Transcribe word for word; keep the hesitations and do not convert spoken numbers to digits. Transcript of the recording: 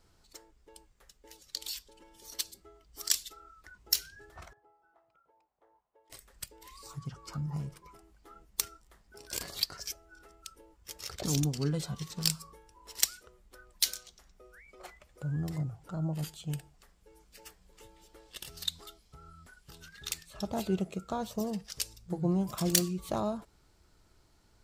바지락 장사해야 돼. 그때 엄마 원래 잘했잖아. 먹는 거는 까먹었지. 사다도 이렇게 까서 먹으면 가격이 싸.